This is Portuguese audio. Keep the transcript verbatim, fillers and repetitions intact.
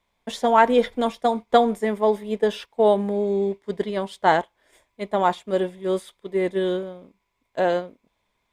mas são áreas que não estão tão desenvolvidas como poderiam estar. Então acho maravilhoso poder uh, uh,